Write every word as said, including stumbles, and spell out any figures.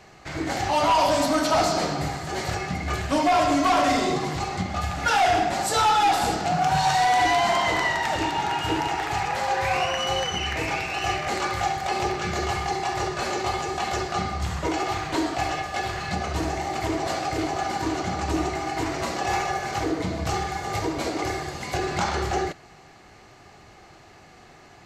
On all things percussion, the mighty, mighty Manchester!